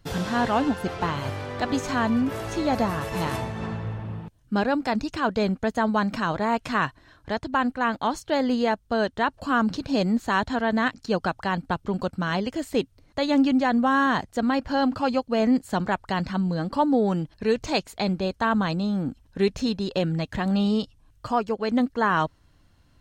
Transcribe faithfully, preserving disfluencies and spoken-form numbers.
สองพันห้าร้อยหกสิบแปดกับดิฉันชยดาแพรมาเริ่มกันที่ข่าวเด่นประจำวันข่าวแรกค่ะรัฐบาลกลางออสเตรเลียเปิดรับความคิดเห็นสาธารณะเกี่ยวกับการปรับปรุงกฎหมายลิขสิทธิ์แต่ยังยืนยันว่าจะไม่เพิ่มข้อยกเว้นสำหรับการทำเหมืองข้อมูลหรือ Text and Data Mining หรือ ที ดี เอ็ม ในครั้งนี้ข้อยกเว้นดังกล่าว